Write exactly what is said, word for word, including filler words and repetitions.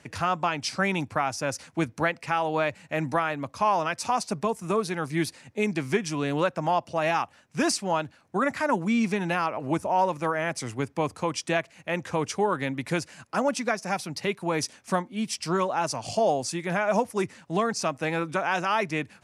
the combine training process with Brent Callaway and Brian McCall. And I tossed to both of those interviews individually, and we'll let them all play out. This one, we're going to kind of weave in and out with all of their answers with both Coach Deck and Coach Horrigan, because I want you guys to have some takeaways from each drill as a whole, so you can ha- hopefully learn something, as I did,